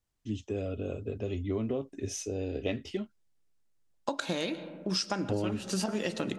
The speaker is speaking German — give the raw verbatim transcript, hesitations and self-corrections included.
der, der, der Region dort ist äh, Rentier. Okay, oh, spannend. Das habe ich, Und das hab ich echt noch nie